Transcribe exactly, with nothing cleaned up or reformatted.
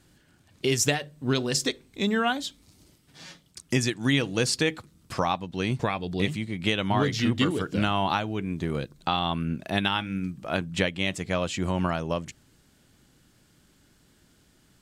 Is that realistic in your eyes? Is it realistic? Probably. Probably. If you could get Amari would Cooper. You do for, it, no, I wouldn't do it. Um, and I'm a gigantic L S U homer. I love